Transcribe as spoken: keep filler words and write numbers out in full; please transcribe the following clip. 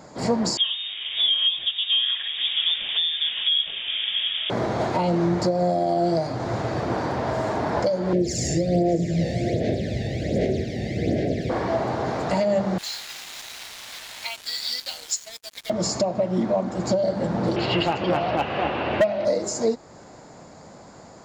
from and uh, there was um, and and you know it's never going to stop anyone determined. It's just, but it's. It,